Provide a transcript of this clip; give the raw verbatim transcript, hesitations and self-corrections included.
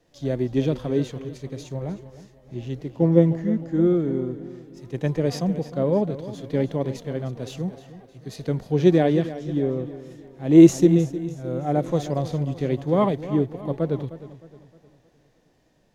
qui avait déjà travaillé sur toutes ces questions-là. Et j'ai été convaincu que euh, c'était intéressant pour Cahors d'être ce territoire d'expérimentation et que c'est un projet derrière qui euh, allait essaimer euh, à la fois sur l'ensemble du territoire et puis euh, pourquoi pas d'autres.